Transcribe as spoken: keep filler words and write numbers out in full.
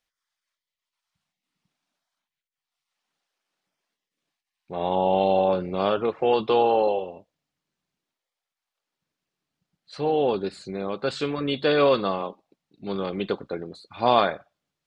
ああ、なるほど。そうですね。私も似たようなものは見たことあります。はい。